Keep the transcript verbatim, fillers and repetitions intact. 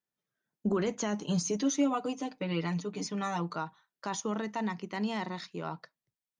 Guretzat, instituzio bakoitzak bere erantzukizuna dauka, kasu horretan Akitania erregioak.